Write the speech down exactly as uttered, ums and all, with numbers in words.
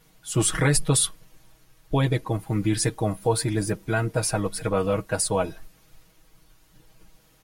Sus restos puede confundirse con fósiles de plantas al observador casual.